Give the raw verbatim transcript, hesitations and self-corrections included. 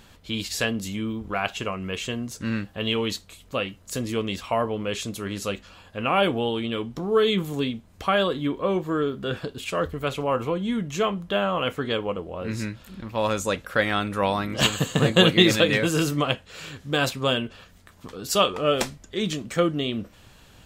he sends you, Ratchet, on missions, mm. and he always, like, sends you on these horrible missions where he's like, and I will, you know, bravely pilot you over the shark-infested waters while you jump down. I forget what it was. Mm-hmm. With all his, like, crayon drawings of, like, what you're he's gonna like, do. This is my master plan. So, uh, Agent Codename